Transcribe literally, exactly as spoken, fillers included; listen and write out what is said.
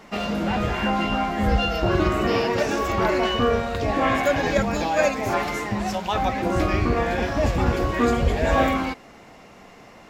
So my bucket will stay.